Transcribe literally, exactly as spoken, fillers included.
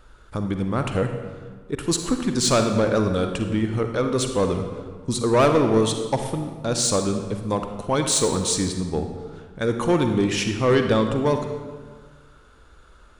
Having been met her, it was quickly decided by Eleanor to be her eldest brother, whose arrival was often as sudden if not quite so unseasonable, and accordingly she hurried down to welcome.